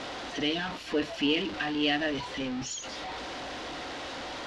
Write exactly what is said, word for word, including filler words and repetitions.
Rea fue fiel aliada de Zeus.